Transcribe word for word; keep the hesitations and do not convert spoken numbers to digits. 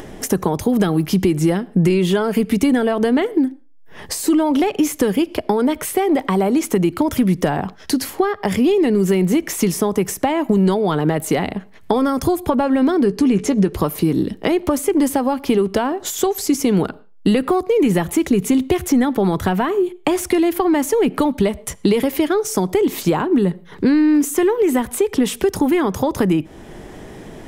Ce qu'on trouve dans Wikipédia, des gens réputés dans leur domaine? Sous l'onglet « Historique », on accède à la liste des contributeurs. Toutefois, rien ne nous indique s'ils sont experts ou non en la matière. On en trouve probablement de tous les types de profils. Impossible de savoir qui est l'auteur, sauf si c'est moi. Le contenu des articles est-il pertinent pour mon travail? Est-ce que l'information est complète? Les références sont-elles fiables? Hum, selon les articles, je peux trouver entre autres des